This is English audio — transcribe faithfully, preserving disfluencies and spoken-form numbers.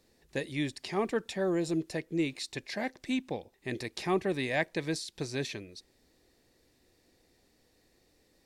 that used counterterrorism techniques to track people and to counter the activists' positions.